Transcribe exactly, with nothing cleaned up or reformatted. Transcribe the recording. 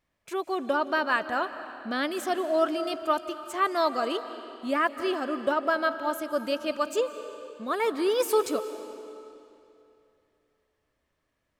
मेट्रोको डब्बाबाट मानिसहरू ओर्लिने प्रतीक्षा नगरी यात्रीहरू डब्बामा पसेको देखेपछि मलाई रिस उठ्यो।